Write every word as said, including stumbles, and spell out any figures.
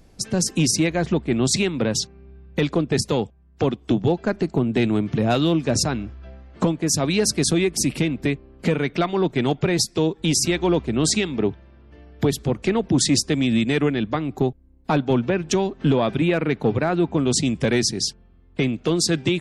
y ciegas lo que no siembras. Él contestó: por tu boca te condeno, empleado holgazán. Con que sabías que soy exigente, que reclamo lo que no presto y ciego lo que no siembro. Pues ¿por qué no pusiste mi dinero en el banco? Al volver yo lo habría recobrado con los intereses. Entonces dijo: